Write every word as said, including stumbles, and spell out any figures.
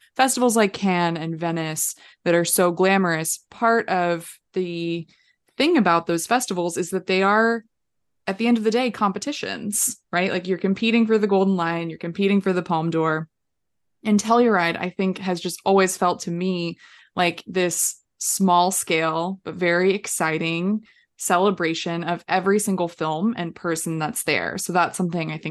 festivals like Cannes and Venice that are so glamorous, part of the thing about those festivals is that they are, at the end of the day, competitions, right? Like you're competing for the Golden Lion, you're competing for the Palme d'Or. And Telluride, I think, has just always felt to me like this small scale, but very exciting celebration of every single film and person that's there. So that's something I think